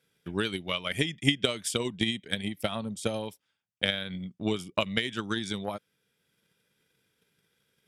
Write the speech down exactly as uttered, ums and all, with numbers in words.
really well. Like he he dug so deep and he found himself and was a major reason why